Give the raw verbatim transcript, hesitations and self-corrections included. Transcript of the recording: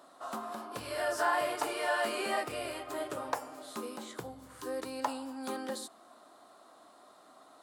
Ihr seid hier, ihr geht mit uns. Ich rufe die Linien des